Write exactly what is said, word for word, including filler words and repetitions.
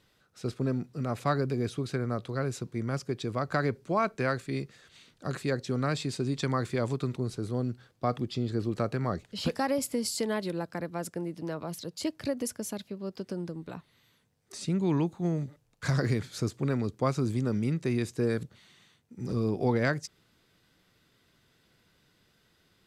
să spunem, în afară de resursele naturale, să primească ceva care poate ar fi, ar fi acționat și, să zicem, ar fi avut într-un sezon patru cinci rezultate mari. Și P- care este scenariul la care v-ați gândit dumneavoastră? Ce credeți că s-ar fi putut întâmpla? Singurul lucru care, să spunem, poate să-ți vină în minte este uh, o reacție